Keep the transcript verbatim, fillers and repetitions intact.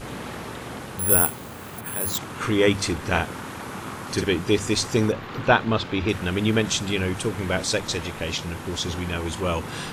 that has created that to be this, this thing that that must be hidden. I mean, you mentioned, you know, talking about sex education, of course, as we know as well.